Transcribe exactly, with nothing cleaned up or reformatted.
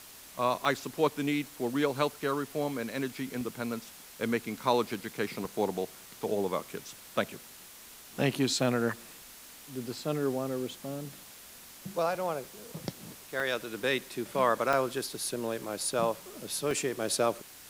Uh, I support the need for real health care reform and energy independence and making college education affordable to all of our kids. Thank you. Thank you, Senator. Did the senator want to respond? Well, I don't want to carry out the debate too far, but I will just assimilate myself, associate myself